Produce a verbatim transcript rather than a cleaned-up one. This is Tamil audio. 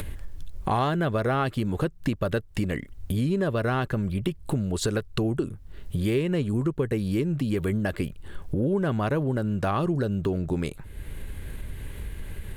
ஆனவராகி முகத்தி பதத்தினள் ஈனவராகம் இடிக்கும் முசலத்தோடு ஏன யுழுபடை ஏந்திய வெண்ணகை ஊன மறவுணர்ந் தாருளந்தோங்குமே.